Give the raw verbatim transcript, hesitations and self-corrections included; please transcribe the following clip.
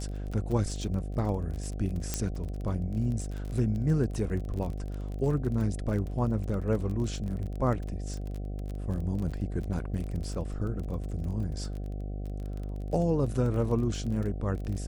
the question of power is being settled by means of a military plot organized by one of the revolutionary parties. For a moment he could not make himself heard above the noise. All of the revolutionary parties